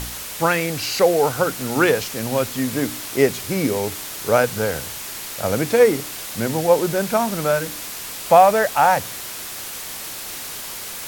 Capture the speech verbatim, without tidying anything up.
sprained, sore, hurting wrist in what you do. It's healed right there. Now let me tell you, remember what we've been talking about it. Father, I